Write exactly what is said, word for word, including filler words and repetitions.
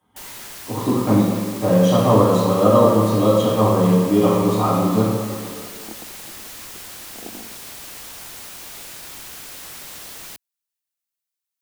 أختك كانت شافها وهي صغيرة، وفي نفس الوقت شافها وهي كبيرة خلاص عجوزة.